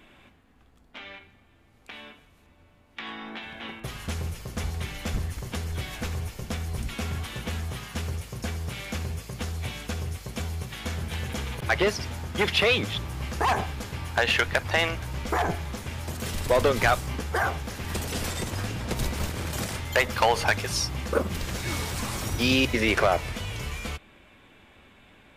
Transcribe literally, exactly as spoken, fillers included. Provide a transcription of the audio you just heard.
I guess you've changed. I should, Captain. Well done, Cap. Eight calls, Hackers. Easy clap.